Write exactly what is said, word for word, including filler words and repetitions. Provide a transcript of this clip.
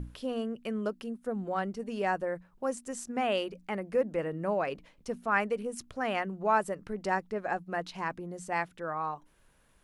King, in looking from one to the other, was dismayed and a good bit annoyed to find that his plan wasn't productive of much happiness after all.